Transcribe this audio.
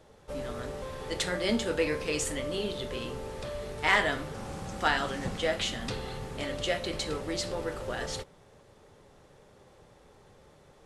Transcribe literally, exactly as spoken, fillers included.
you know, that turned into a bigger case than it needed to be. Adam filed an objection and objected to a reasonable request.